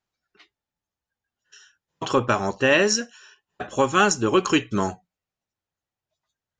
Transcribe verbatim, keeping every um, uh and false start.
Entre parenthèses, la province de recrutement.